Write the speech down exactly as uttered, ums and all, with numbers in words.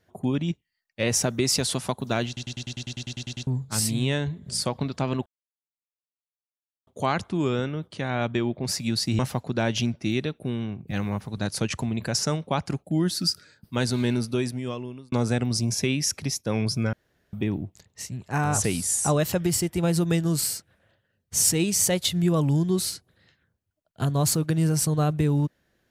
procure é saber se a sua faculdade... A Sim. minha, só quando eu tava no quarto ano que a A B U conseguiu se uma faculdade inteira, com era uma faculdade só de comunicação, quatro cursos, mais ou menos dois mil alunos. Nós éramos em seis cristãos na A B U. Sim, a, seis. A U F A B C tem mais ou menos seis, sete mil alunos. A nossa organização da A B U